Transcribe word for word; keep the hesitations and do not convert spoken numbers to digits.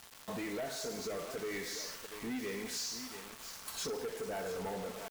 the lessons of today's readings, so we'll get to that in a moment.